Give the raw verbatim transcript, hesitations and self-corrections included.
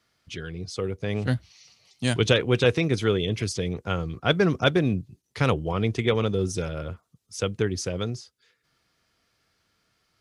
journey sort of thing. Sure. Yeah. Which I which I think is really interesting. Um, I've been I've been kind of wanting to get one of those uh, sub thirty-sevens.